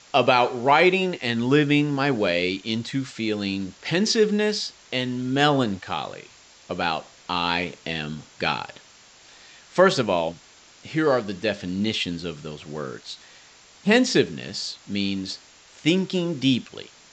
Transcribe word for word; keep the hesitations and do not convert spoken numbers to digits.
about writing and living my way into feeling pensiveness and melancholy about I am God. First of all, here are the definitions of those words. Pensiveness means thinking deeply,